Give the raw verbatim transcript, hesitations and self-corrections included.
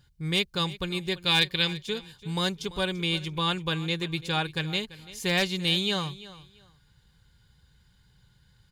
में कंपनी दे कार्यक्रम च मंच पर मेजबान बनने दे बिचार कन्नै सैह्‌ज नेईं आं।